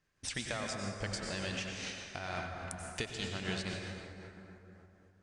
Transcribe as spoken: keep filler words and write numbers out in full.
three thousand pixel image, um, fifteen hundred is going to